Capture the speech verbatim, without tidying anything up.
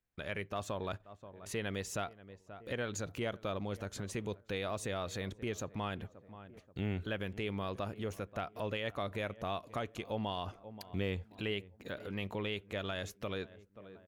eri tasolle. Siinä missä edellisellä kiertoilla muistaakseni sivuttiin asiaa siinä Peace of Mind-levyn mm. tiimoilta, just että oltiin ekaa kertaa kaikki omaa niin. liik- niin kuin liikkeellä ja sitten oli